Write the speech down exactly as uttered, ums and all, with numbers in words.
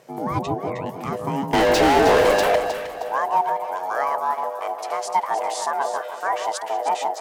Legendary F M and tested as a single of the freshest conditions.